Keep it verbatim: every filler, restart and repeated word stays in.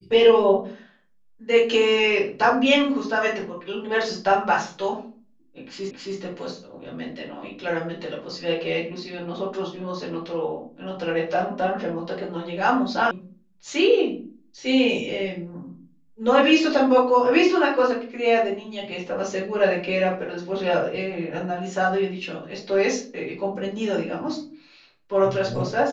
pero de que también justamente porque el universo es tan vasto, existe pues obviamente, ¿no? Y claramente la posibilidad de que inclusive nosotros vivimos en otro, en otra área tan, tan remota que no llegamos a. Sí, sí, em, no he visto tampoco, he visto una cosa que creía de niña que estaba segura de que era, pero después ya he analizado y he dicho, esto es, eh, he comprendido, digamos, por otras cosas.